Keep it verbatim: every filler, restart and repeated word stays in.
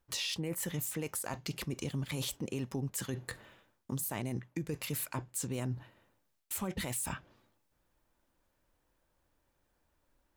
schnellt sie reflexartig mit ihrem rechten Ellbogen zurück, um seinen Übergriff abzuwehren. Volltreffer.